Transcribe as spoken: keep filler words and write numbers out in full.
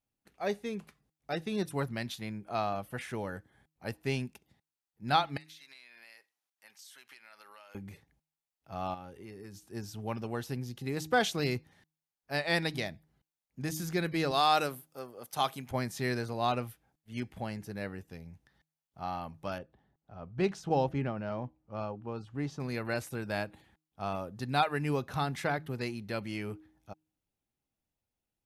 I think I think it's worth mentioning, uh, for sure. I think not mentioning it and sweeping it under the rug uh, is is one of the worst things you can do, especially. And again, this is going to be a lot of, of, of talking points here. There's a lot of viewpoints and everything. Um, but uh, Big Swole, if you don't know, uh, was recently a wrestler that uh, did not renew a contract with A E W. Uh,